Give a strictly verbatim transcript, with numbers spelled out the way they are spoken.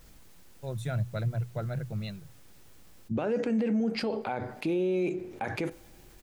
opciones, ¿cuál me, cuál me recomienda? Va a depender mucho a qué, a qué